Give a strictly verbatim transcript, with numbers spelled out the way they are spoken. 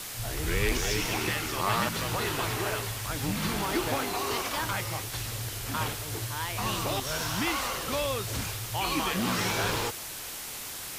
I will do my best. I I mean, meat goes on my hand.